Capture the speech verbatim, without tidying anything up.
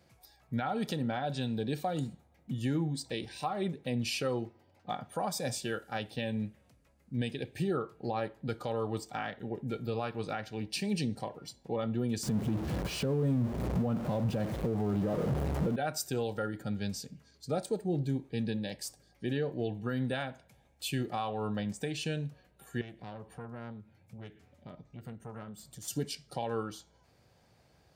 Now you can imagine that if I use a hide and show uh, process here, I can make it appear like the color was the, the light was actually changing colors. What I'm doing is simply showing one object over the other, but that's still very convincing. So that's what we'll do in the next video. We'll bring that to our main station, create our program with uh, different programs to switch colors